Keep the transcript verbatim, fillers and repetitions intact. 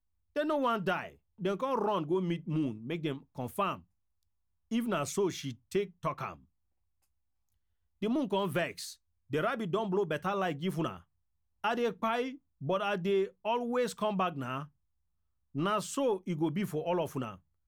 Dem no wan die. Dem come run go meet Moon, make dem confirm if na so she take talk am. The Moon come vex. The rabbit don blow better light give una. I dey kpai, but I dey always come back now. Na so e go be for all of una.